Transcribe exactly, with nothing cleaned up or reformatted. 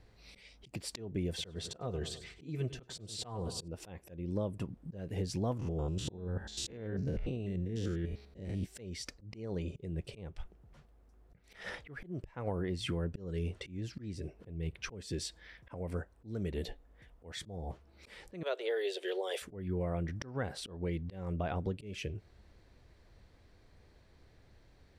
He could still be of service to others. He even took some solace in the fact that he loved that his loved ones were spared the pain and misery that he faced daily in the camp. Your hidden power is your ability to use reason and make choices, however limited or small. Think about the areas of your life where you are under duress or weighed down by obligation.